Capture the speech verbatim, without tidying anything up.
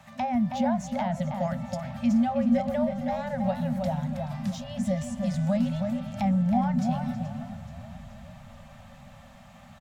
And just as important is knowing that no matter what you've done, Jesus is waiting and wanting